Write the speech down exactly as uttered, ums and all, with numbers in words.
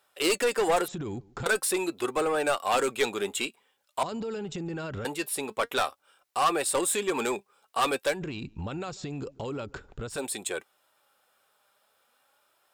ఏకైక వారసుడు ఖరక్ సింగ్ దుర్బలమైన ఆరోగ్యం గురించి ఆందోళన చెందిన రంజిత్ సింగ్ పట్ల ఆమె సౌశీల్యమును ఆమె తండ్రి మన్నా సింగ్ ఔలఖ్ ప్రశంసించారు.